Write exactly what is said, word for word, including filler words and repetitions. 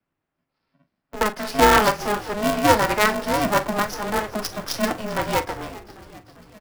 Va traslladar la seva família a la granja i va començar amb la reconstrucció immediatament.